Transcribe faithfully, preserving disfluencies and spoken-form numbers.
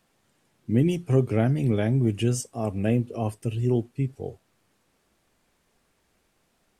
Many programming languages are named after real people.